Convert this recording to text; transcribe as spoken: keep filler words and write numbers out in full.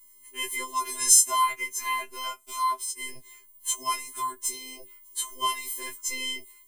If you look at this stock, it's had the pops in twenty thirteen, twenty fifteen,